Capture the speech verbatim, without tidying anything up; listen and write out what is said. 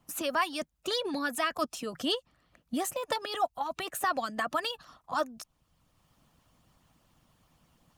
सेवा यति मजाको थियो कि यसले त मेरो अपेक्षाभन्दा पनि अझ